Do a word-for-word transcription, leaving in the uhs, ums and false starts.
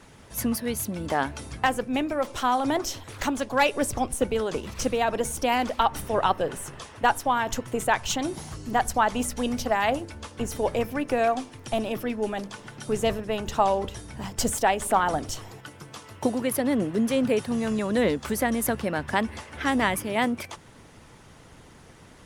승소했습니다. As a member of parliament comes a great responsibility to be able to stand up for others. That's why I took this action. That's why this win today is for every girl and every woman who has ever been told to stay silent. 고국에서는 문재인 대통령이 오늘 부산에서 개막한 한아세안 특